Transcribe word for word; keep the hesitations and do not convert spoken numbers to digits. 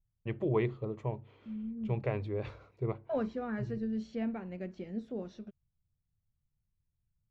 你不违和的这种这种嗯，感觉，对吧？那我希望还是嗯就是先把那个检索是不是